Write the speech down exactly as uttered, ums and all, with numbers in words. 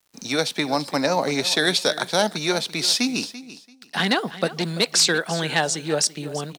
U S B one point oh? Are you serious? Because I have a U S B C. I know, but the mixer only has a U S B one